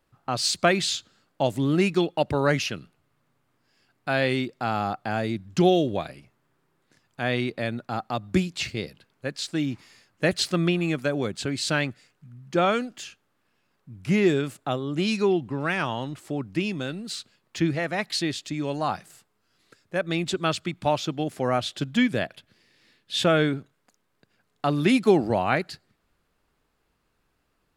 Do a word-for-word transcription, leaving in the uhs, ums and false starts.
a space of legal operation, a, uh, a doorway, a, an, a, a beachhead. That's the, that's the meaning of that word. So he's saying, don't give a legal ground for demons to have access to your life. That means it must be possible for us to do that. So a legal right